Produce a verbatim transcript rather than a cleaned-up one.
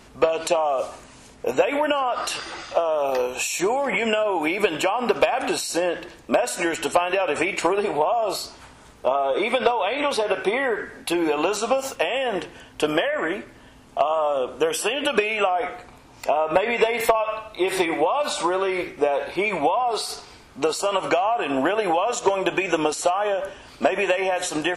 But uh, they were not uh, sure. You know, even John the Baptist sent messengers to find out if he truly was. Uh, even though angels had appeared to Elizabeth and to Mary, uh, there seemed to be like, uh, maybe they thought if he was really, that he was the Son of God and really was going to be the Messiah, maybe they had some different